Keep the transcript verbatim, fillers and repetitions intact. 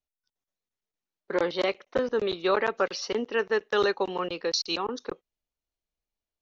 Projectes de millora per centre de telecomunicacions que